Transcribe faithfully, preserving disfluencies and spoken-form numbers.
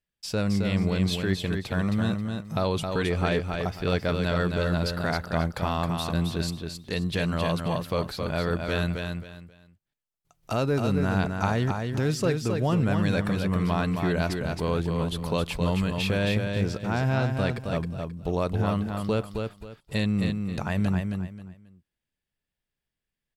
Seven, Seven game win streak, streak in a tournament. tournament. I was pretty hype. hype. I feel like I feel I've never like been, been as cracked on comms, and just, just in general, as more focused than I've ever been. been. Other than Other that, than that I, I there's like there's the like one memory that comes to my mind if you would ask me what was your most clutch moment, Shay, is I had like a, a Bloodhound clip in Diamond